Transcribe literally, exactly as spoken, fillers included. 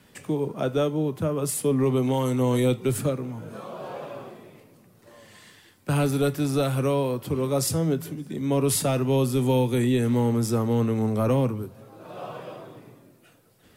و ادب و توسل رو به ما عنایت بفرما. به حضرت زهرا تو رو قسمت میدیم ما رو سرباز واقعی امام زمانمون قرار بده.